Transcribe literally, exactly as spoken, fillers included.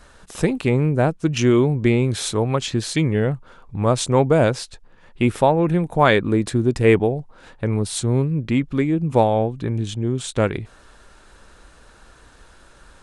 Thinking that the Jew, being so much his senior, must know best, he followed him quietly to the table, and was soon deeply involved in his new study.